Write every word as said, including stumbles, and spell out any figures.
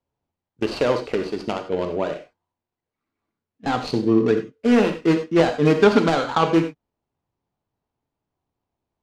the sales case is not going away. Absolutely. And it, yeah, and it doesn't matter how big